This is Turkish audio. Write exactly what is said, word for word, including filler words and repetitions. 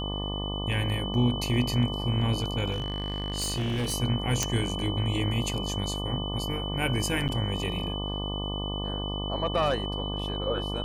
Yani bu tweet'in kurnazlıkları, Sylvester'ın açgözlüğü, bunu yemeye çalışması falan aslında neredeyse aynı Tom ve Jerry ile. Evet. Ama daha iyi Tom ve Jerry, o yüzden